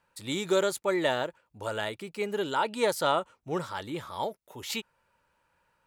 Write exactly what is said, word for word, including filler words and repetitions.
कसलीय गरज पडल्यार भलायकी केंद्र लागीं आसा म्हूण हालीं हांव खोशी.